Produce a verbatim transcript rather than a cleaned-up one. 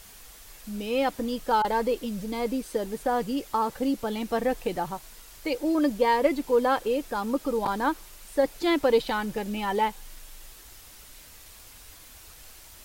में अपनी कारा दे इंजनै दी सर्विसा गी आखरी पलें पर रक्खे दा हा, ते हून गैरज कोला एह् कम्म करोआना सच्चैं परेशान करने आह्‌ला ऐ।